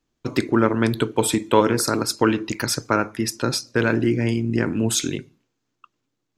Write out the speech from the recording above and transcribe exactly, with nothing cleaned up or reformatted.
Particularmente opositores a las políticas separatistas de la Liga India Muslim.